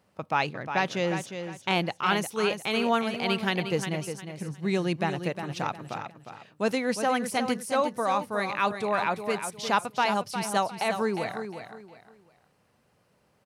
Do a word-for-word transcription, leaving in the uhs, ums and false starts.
but buy here at Betches. And honestly, anyone with any kind of business can really benefit from Shopify. Whether you're selling scented soap or offering outdoor outfits, Shopify helps you sell everywhere.